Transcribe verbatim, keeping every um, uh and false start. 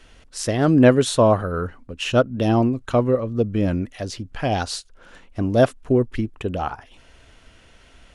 Sam never saw her, but shut down the cover of the bin as he passed and left poor Peep to die.